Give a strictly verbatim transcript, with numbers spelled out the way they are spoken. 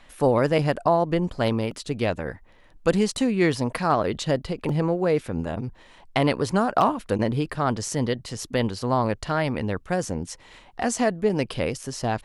for they had all been playmates together. But his two years in college had taken him away from them, and it was not often that he condescended to spend as long a time in their presence as had been the case this afternoon.